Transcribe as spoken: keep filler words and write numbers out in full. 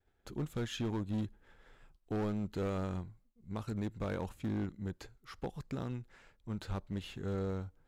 Unfallchirurgie und äh, mache nebenbei auch viel mit Sportlern und habe mich äh,